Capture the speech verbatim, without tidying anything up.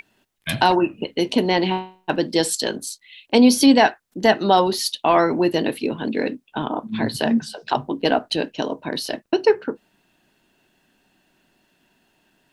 Okay. Uh, we it can then have a distance. And you see that that most are within a few hundred uh, parsecs. Mm-hmm. A couple get up to a kiloparsec, but they're